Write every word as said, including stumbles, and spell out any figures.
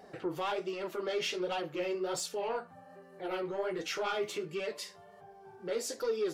I provide the information that I've gained thus far, and I'm going to try to get basically as